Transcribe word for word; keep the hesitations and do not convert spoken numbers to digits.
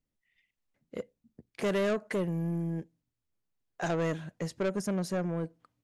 Eh, creo que, a ver, espero que esto no sea muy